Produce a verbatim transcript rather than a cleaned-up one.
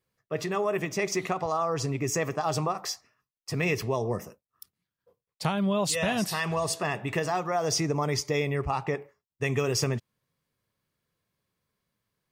But you know what? If it takes you a couple hours and you can save a thousand bucks, to me, it's well worth it. Time well spent. Yes, time well spent, because I would rather see the money stay in your pocket than go to some